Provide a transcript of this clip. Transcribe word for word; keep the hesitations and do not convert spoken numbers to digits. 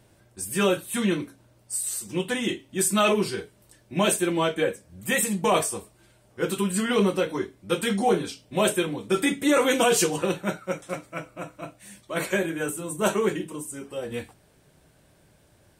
сделать тюнинг внутри и снаружи. Мастер ему опять десять баксов. Этот удивленно такой: да ты гонишь. Мастер ему: да ты первый начал. Пока, ребят, всем здоровья и процветания.